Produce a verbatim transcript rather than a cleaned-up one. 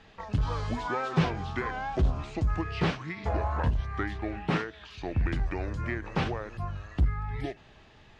We all on deck, so put your heat up. I stay on deck so me don't get wet. Look.